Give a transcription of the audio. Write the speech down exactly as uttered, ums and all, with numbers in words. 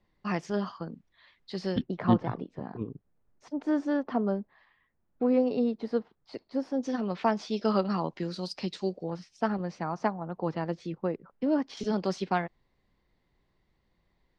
还是很就是依靠家里这样，嗯，甚至是他们不愿意，就是就就甚至他们放弃一个很好的，比如说是可以出国上他们想要向往的国家的机会，因为其实很多西方人